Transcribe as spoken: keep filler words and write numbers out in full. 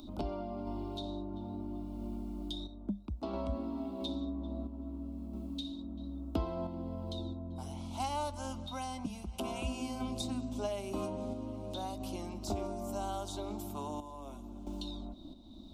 Back in two thousand four